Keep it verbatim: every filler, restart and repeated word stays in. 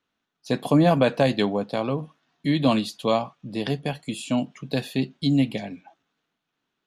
Cette première bataille de Waterloo eut dans l'histoire des répercussions tout à fait inégales.